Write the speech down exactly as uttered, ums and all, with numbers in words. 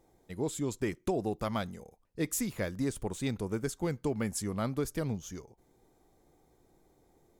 Negocios de todo tamaño. Exija el diez por ciento de descuento mencionando este anuncio.